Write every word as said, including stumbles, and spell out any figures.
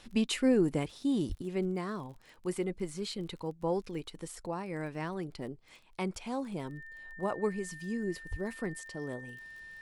be true that he, even now, was in a position to go boldly to the Squire of Allington and tell him what were his views with reference to Lily.